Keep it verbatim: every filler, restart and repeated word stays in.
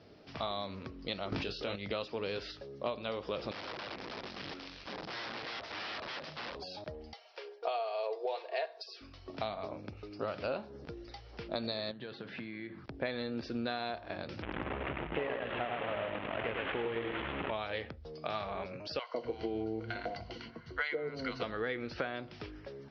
Um, you know, just telling you guys what it is. I'll never flex on. Uh, one X, um, right there. And then just a few paintings in that, and here I have, um, I get a toy, my um, sock ball, and Ravens, because I'm a Ravens fan.